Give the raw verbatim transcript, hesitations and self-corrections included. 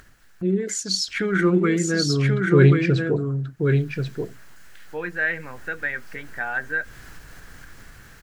E assisti o jogo E aí, né, do, assisti do o jogo aí, Corinthians, né, pô. do, do Corinthians, pô. Pois é, irmão, também. Eu fiquei em casa.